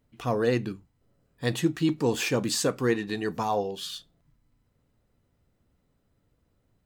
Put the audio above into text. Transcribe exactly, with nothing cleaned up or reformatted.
paredu, and two people shall be separated in your bowels.